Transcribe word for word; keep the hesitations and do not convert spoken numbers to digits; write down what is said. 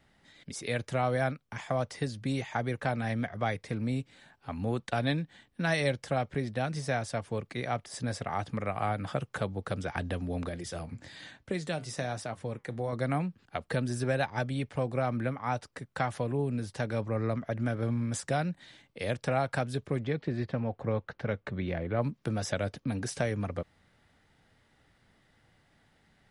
ምስ ኤርትራውያን ኣሕዋት ህዝቢ ሓቢርካ ናይ ምዕባይ ትልሚ ኣብ ምውጣንን ናይ ኤርትራ ፕሬዚዳንት ኢሳያስ አፈወርቂ ኣብቲ ስነ ስርዓት ምረቓ ንኽርከቡ ከም ዝዓደምዎም ገሊፆም። ፕሬዚዳንት ኢሳያስ አፈወርቂ ብወገኖም ኣብ ከምዚ ዝበለ ዓብዪ ፕሮግራም ልምዓት ክካፈሉ ንዝተገብረሎም ዕድመ ብምስጋን ኤርትራ ካብዚ ፕሮጀክት እዚ ተመክሮ ክትረክብ እያ ኢሎም ብመሰረት መንግስታዊ መርበብ